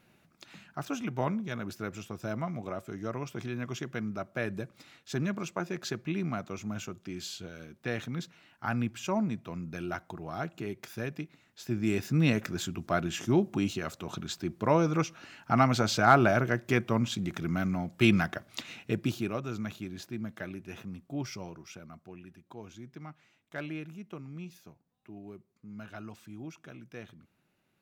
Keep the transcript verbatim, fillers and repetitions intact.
Αυτός λοιπόν, για να επιστρέψω στο θέμα, μου γράφει ο Γιώργος, το χίλια εννιακόσια πενήντα πέντε, σε μια προσπάθεια ξεπλήματος μέσω της ε, τέχνης, ανυψώνει τον Ντελακρουά και εκθέτει στη Διεθνή Έκθεση του Παρισιού, που είχε αυτό χρηστή πρόεδρος, ανάμεσα σε άλλα έργα και τον συγκεκριμένο πίνακα, επιχειρώντας να χειριστεί με καλλιτεχνικούς όρους ένα πολιτικό ζήτημα, καλλιεργεί τον μύθο του μεγαλοφιούς καλλιτέχνη.